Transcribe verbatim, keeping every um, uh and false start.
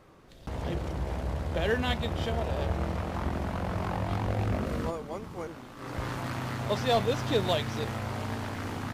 I better not get shot at. Well, at one point... I'll see how this kid likes it.